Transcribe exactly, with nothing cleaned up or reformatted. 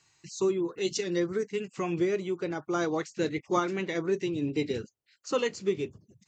show you each and everything from where you can apply, what's the requirement, everything in detail. So let's begin.